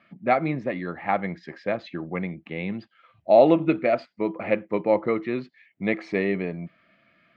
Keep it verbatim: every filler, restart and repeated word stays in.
That means that you're having success, you're winning games. All of the best foot head football coaches, Nick Saban